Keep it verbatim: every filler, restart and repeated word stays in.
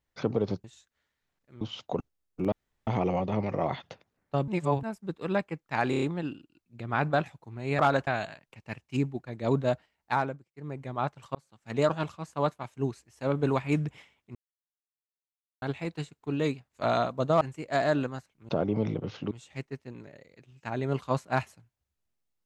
خبرة مش م الدروس كلّها على بعضها مرّة واحدة. طب في ناس بتقول لك التعليم الجامعات بقى الحكومية على ت كترتيب وكجودة أعلى بكتير من الجامعات الخاصة، فليه أروح الخاصة وأدفع فلوس؟ السبب الوحيد إن ما لحقتش الكلية، فبادوّر على تنسيق أقل مثلًا، م التعليم اللي بفلو مش حتّة إن التعليم الخاص أحسن.